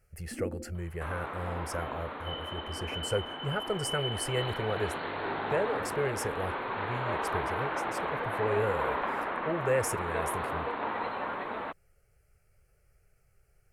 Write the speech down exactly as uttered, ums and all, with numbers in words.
if you struggle to move your hand, arms out, out, out of your position. So you have to understand when you see anything like this, they're not experiencing it like we experience it. It's, it's not like a voyeur. All they're sitting there is thinking,